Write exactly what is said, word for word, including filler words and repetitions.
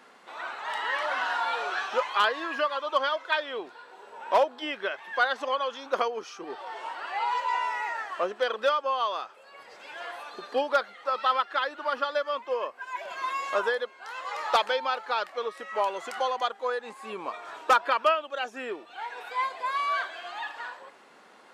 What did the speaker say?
Aí o jogador do Real caiu. Olha o Giga, que parece o Ronaldinho Gaúcho. Mas perdeu a bola. O Pulga estava caído, mas já levantou. Mas ele tá bem marcado pelo Cipolla. O Cipolla marcou ele em cima. Tá acabando o Brasil.